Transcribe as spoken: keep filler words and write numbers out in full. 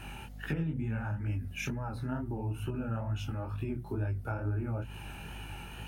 خیلی بی‌رحمین. شما اصلا با اصول روانشناختی کودک پروری آشنا